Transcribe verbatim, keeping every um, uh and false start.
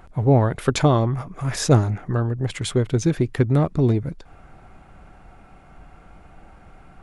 "A warrant for Tom, my son," murmured Mister Swift, as if he could not believe it.